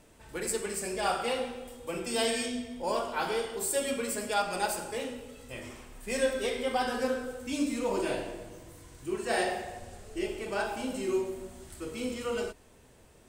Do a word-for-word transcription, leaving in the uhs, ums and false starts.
बड़ी से बड़ी संख्या आपके बनती जाएगी और आगे उससे भी बड़ी संख्या आप बना सकते हैं। फिर एक के बाद अगर तीन जीरो हो जाए, जुड़ जाए एक के बाद तीन जीरो, तो तीन जीरो लग